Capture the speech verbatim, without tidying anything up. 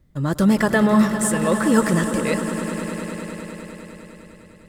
まとめ方もすごく良くなってる。